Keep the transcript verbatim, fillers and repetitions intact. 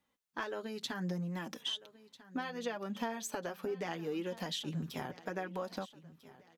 علاقه چندانی نداشت. مرد جوانتر صدف‌های دریایی را تشریح می‌کرد و در باتاق